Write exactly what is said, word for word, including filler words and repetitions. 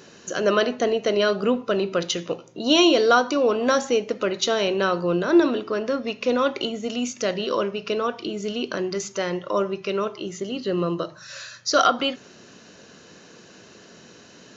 அந்த மாதிரி தனித்தனியா குரூப் பண்ணி படிச்சிருப்போம். ஏன் எல்லாத்தையும் ஒண்ணா சேர்த்து படிச்சா என்ன ஆகும்னா நமக்கு வந்து we cannot easily study or we cannot easily understand or we cannot easily remember. So அப்படி